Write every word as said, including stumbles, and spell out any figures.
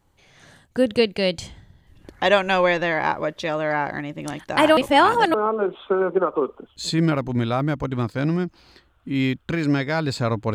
Good, good, good. I don't know where they're at, what jail they're at or anything like that. I don't know. Σήμερα που μιλάμε, από ό,τι μαθαίνουμε, οι τρεις μεγάλες αεροπορικές